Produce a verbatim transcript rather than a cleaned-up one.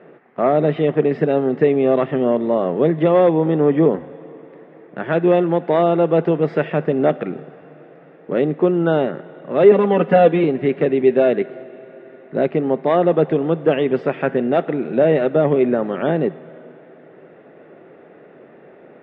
قال شيخ الإسلام ابن تيمية رحمه الله: والجواب من وجوه، أحدها المطالبة بصحة النقل، وإن كنا غير مرتابين في كذب ذلك، لكن مطالبة المدعي بصحة النقل لا يأباه إلا معاند.